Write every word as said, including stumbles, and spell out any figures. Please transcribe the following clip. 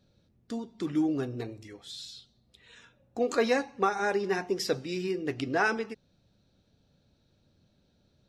tutulungan ng Diyos. Kung kaya't maaari nating sabihin na ginamit